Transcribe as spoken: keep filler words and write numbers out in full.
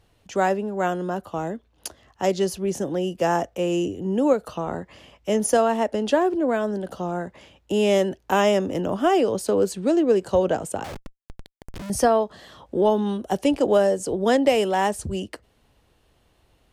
driving around in my car. I just recently got a newer car. And so I had been driving around in the car, and I am in Ohio. So it's really, really cold outside. And so um, I think it was one day last week,